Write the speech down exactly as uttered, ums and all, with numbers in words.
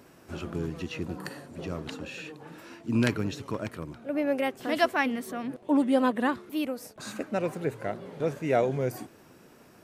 Żeby dzieci jednak widziały coś innego niż tylko ekran. Lubimy grać. Mega fajne są. Ulubiona gra? Wirus. Świetna rozgrywka. Rozwija umysł.